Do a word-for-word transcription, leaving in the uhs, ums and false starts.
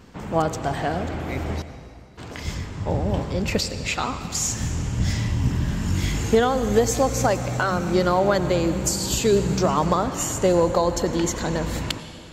What the hell? Oh, interesting shops. You know, this looks like, um, you know, when they shoot dramas, they will go to these kind of